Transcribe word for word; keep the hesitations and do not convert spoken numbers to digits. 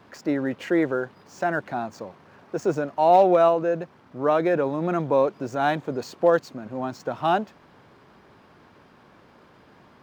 sixty Retriever center console. This is an all-welded, rugged aluminum boat designed for the sportsman who wants to hunt,